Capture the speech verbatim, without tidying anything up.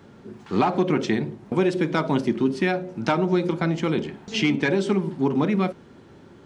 la Cotroceni, voi respecta Constituția, dar nu voi încălca nicio lege. Și interesul urmării va fi